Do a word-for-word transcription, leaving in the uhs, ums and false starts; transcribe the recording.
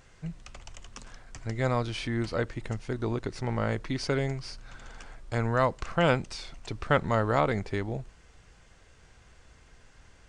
And again, I'll just use ipconfig to look at some of my I P settings, and route print to print my routing table.